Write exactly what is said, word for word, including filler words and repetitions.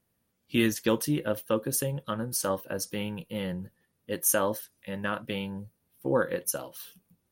He is guilty of focusing on himself as being in itself and not being for itself.